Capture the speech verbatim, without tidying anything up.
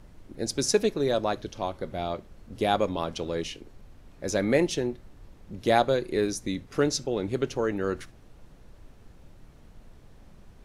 And specifically, I'd like to talk about GABA modulation. As I mentioned, GABA is the principal inhibitory neurotransmitter